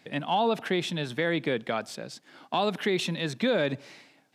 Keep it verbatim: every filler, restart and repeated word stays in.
And all of creation is very good, God says. All of creation is good,